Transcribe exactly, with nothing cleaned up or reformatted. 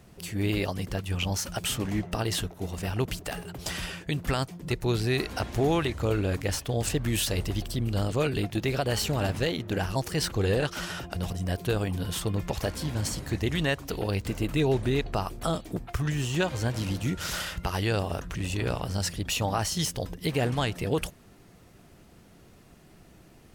Tué en état d'urgence absolue par les secours vers l'hôpital. Une plainte déposée à Pau. L'école Gaston Phébus a été victime d'un vol et de dégradation à la veille de la rentrée scolaire. Un ordinateur, une sono portative ainsi que des lunettes auraient été dérobés par un ou plusieurs individus. Par ailleurs, plusieurs inscriptions racistes ont également été retrouvées.